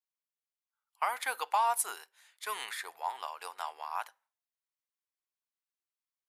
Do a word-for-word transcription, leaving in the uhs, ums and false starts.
而这个八字正是王老六那娃的。